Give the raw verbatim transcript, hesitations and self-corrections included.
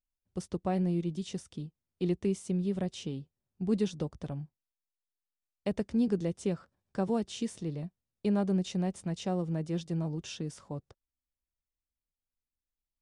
Поступай на юридический, или ты из семьи врачей, будешь доктором. Это книга для тех, кого отчислили, и надо начинать сначала в надежде на лучший исход.